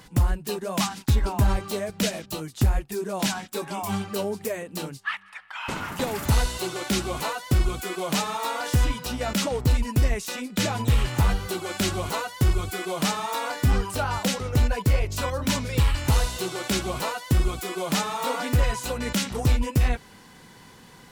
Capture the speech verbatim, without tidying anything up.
만들어 지금 나의 랩을 잘 들어 여기 이 노래는 Yo 핫 뜨거 뜨거 핫 뜨거 뜨거 핫 쉬지 않고 뛰는 내 심장이 핫 뜨거 뜨거 핫 뜨거 뜨거 핫 불타오르는 나의 젊음이 핫 뜨거 뜨거 핫 뜨거 뜨거 핫 여기 내 손에 쥐고 있는 앱